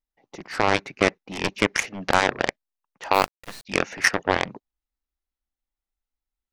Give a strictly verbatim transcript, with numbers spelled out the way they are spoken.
to try to get the Egyptian dialect taught as the official language.